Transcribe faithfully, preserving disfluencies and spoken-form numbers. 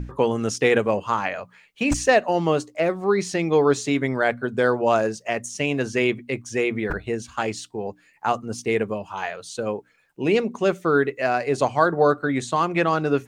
in the state of Ohio. He set almost every single receiving record there was at Saint Xavier, his high school out in the state of Ohio. So Liam Clifford uh, is a hard worker. You saw him get onto the